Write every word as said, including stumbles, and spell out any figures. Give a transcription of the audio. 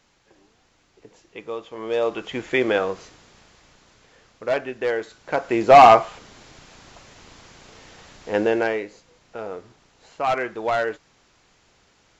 it's, it goes from a male to two females. What I did there is cut these off, and then I uh, soldered the wires